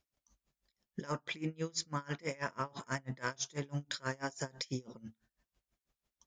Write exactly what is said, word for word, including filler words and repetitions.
Laut Plinius malte er auch eine Darstellung dreier Satyrn.